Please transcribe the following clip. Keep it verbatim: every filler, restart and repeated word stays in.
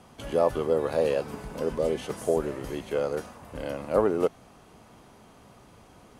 Jobs I've ever had. Everybody's supportive of each other, and I really look